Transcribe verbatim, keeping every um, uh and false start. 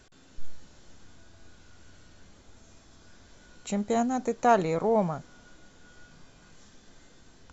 чемпионат италии рома